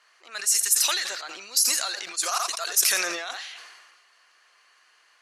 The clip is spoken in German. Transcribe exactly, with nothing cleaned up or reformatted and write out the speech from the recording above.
Ich meine, das ist das Tolle daran. Ich muss nicht alle, ich muss überhaupt nicht alles können, ja.